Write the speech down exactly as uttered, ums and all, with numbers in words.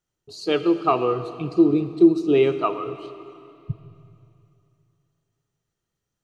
several covers, including two Slayer covers.